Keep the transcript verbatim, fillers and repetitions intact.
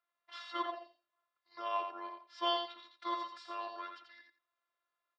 So, Yabra, sound just doesn't sound right to me.